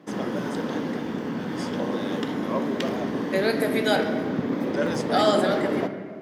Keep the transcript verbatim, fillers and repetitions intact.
زمان كان في ضرب. مدرس اه زمان كان في